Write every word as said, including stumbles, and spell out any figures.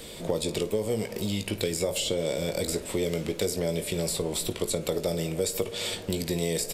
w układzie drogowym i tutaj zawsze egzekwujemy, by te zmiany finansowo w stu procentach dany inwestor. Nigdy nie jest